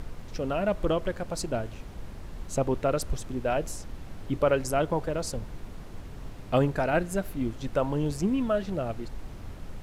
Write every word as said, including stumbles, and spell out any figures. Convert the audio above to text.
questionar a própria capacidade, sabotar as possibilidades e paralisar qualquer ação. Ao encarar desafios de tamanhos inimagináveis,